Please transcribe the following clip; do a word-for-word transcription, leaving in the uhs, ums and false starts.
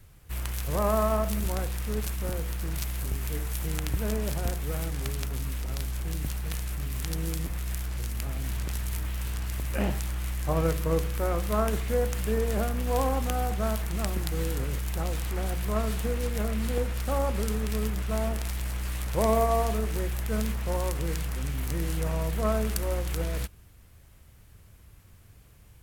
Rodden watched with frustration as they had rambled about three other folks of our ship being warmer that number, a stout lad was he, and his collar was black. For the wit and for wisdom he always was ready.